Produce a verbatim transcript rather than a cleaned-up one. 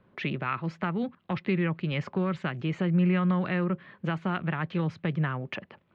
či váhostavu. O štyri roky neskôr sa desať miliónov eur zasa vrátilo späť na účet.